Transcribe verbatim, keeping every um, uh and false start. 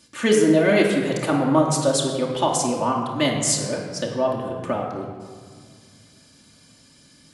"Prisoner, if you had come amongst us with your posse of armed men, sir," said Robin Hood proudly.